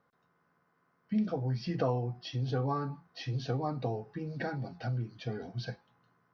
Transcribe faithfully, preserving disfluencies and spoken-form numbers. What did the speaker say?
邊個會知道淺水灣淺水灣道邊間雲吞麵最好食